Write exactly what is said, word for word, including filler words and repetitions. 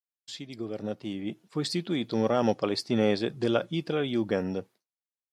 Nei consigli governativi fu istituito un ramo palestinese della Hitlerjugend.